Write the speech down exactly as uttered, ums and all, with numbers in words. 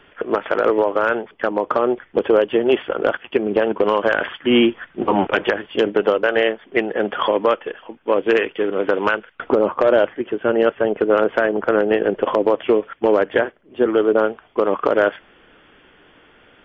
مسئله رو واقعا کماکان متوجه نیستن. وقتی که میگن گناه اصلی موجه به دادن این انتخاباته، خب واضحه که نظر من گناهکار اصلی کسانی هستن که دارن سعی میکنن این انتخابات رو موجه جلوه بدن. گناهکار است